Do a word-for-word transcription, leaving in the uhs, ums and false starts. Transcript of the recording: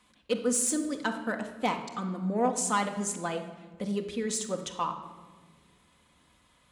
It was simply of her effect on the moral side of his life that he appears to have taught.